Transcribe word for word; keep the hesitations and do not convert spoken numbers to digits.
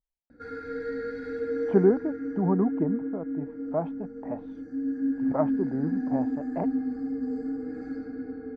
Tillykke, du har nu gennemført det første pas. Det første løbepas af alt.